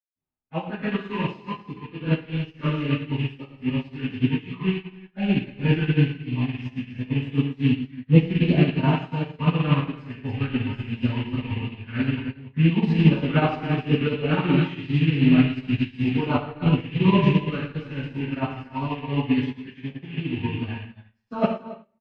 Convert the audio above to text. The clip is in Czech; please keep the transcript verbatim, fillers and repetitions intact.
ale také dostala statku fotografie skladné pozůstatky rostlin z živočichů a jejich prezidentských humanistických rekonstrukcí, některý aj krásné panoramatické pohledy na svět za odpravovodní krajiny. Iluzí a obrázky byl právě naši zmínění humanistických svoboda, ale v životové přesné spolupráce s Alankou je skutečně údivuhodné.